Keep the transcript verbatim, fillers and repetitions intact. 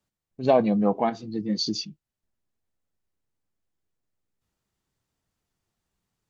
不知道你有没有关心这件事情？